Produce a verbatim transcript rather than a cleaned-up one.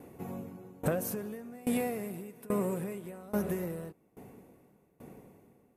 असल में यही तो है याद।